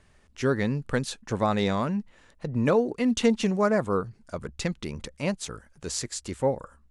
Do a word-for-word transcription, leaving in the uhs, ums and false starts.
Jurgen, Prince Trevannion, had no intention whatever of attempting to answer the sixty-four.